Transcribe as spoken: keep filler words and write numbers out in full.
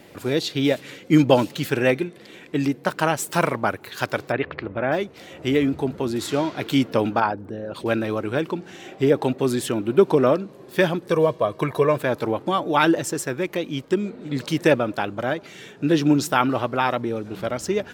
فيهاش هي اون بوند كيف الراجل اللي تقرا ستر برك، خاطر طريقه البراي هي اون كومبوزيسيون اكيد تو من بعد اخواننا يوريوها لكم، هي كومبوزيسيون دو دو كولون فيهم ثلاثة بوان، كل كولون فيها ثلاثة بوان، وعلى الاساس هذاك يتم الكتابه نتاع البراي. نجموا نستعملوها بالعربيه ولا بالفرنسيه.